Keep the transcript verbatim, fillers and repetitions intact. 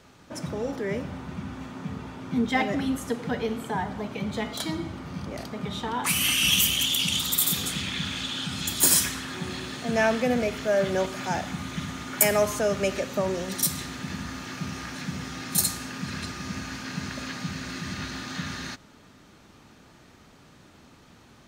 It's cold, right? Inject means to put inside, like injection? Yeah. Like a shot. And now I'm gonna make the milk hot and also make it foamy.